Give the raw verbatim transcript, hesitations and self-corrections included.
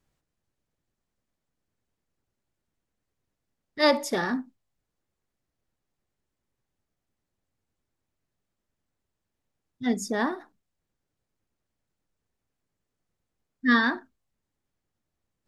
अच्छा। अच्छा। हाँ।